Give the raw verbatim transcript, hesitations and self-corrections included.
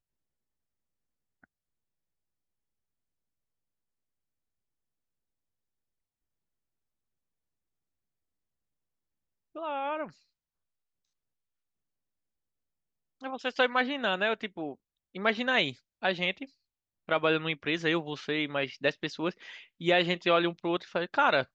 Claro. É você só imaginar, né? Eu, tipo, imagina aí, a gente trabalha numa empresa, eu, você e mais dez pessoas, e a gente olha um pro outro e fala, cara.